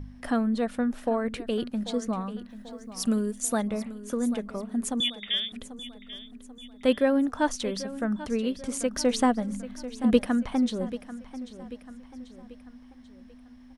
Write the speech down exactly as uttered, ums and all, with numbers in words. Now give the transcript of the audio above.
Cones are from four to eight inches long, smooth, slender, cylindrical, and somewhat curved. They grow in clusters of from three to six or seven and become pendulous.